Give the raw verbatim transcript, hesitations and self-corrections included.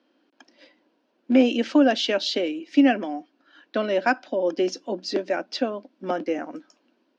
Mais il faut la chercher, finalement, dans les rapports des observateurs modernes.